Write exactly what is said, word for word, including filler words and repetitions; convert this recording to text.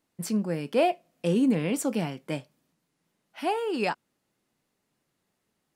친구에게 애인을 소개할 때 Hey,